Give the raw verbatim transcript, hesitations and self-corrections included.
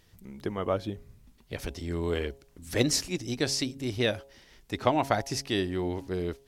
Det må jeg bare sige. Ja, for det er jo øh, vanskeligt ikke at se det her. Det kommer faktisk øh, jo øh,